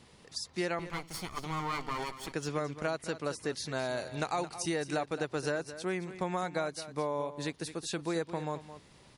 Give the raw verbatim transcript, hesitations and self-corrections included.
Wspieram praktycznie od małego, jak przekazywałem prace plastyczne na aukcje dla P D P Z. Trzeba im pomagać, bo jeżeli ktoś potrzebuje pomocy,